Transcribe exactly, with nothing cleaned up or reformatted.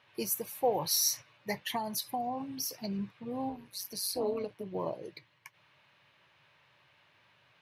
is the force that transforms and improves the soul of the world.